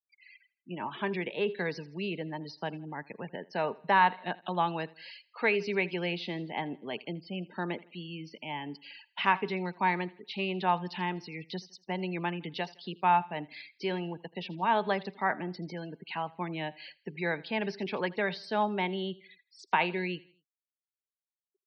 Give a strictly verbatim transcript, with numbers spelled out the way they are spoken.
you know, one hundred acres of weed and then just flooding the market with it. So that, uh, along with crazy regulations and like insane permit fees and packaging requirements that change all the time. So you're just spending your money to just keep up, and dealing with the Fish and Wildlife Department and dealing with the California, the Bureau of Cannabis Control. Like there are so many spidery